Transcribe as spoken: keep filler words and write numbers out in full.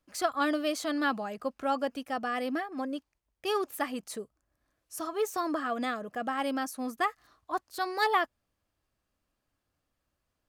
अंतरिक्ष अन्वेषणमा भएको प्रगतिका बारेमा म निकै उत्साहित छु! सबै सम्भावनाहरूका बारेमा सोच्दा अचम्म लाग्